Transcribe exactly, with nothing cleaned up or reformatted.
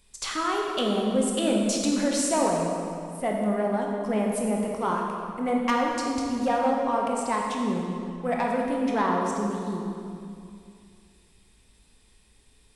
Time Anne was in to do her sewing, said Marilla, glancing at the clock, and then out into the yellow August afternoon, where everything drowsed in the heat.